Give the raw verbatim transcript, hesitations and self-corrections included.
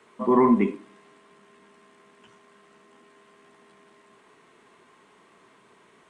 Burundi.